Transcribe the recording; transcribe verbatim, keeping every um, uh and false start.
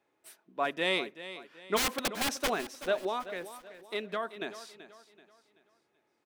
by day, nor for the pestilence that walketh in darkness,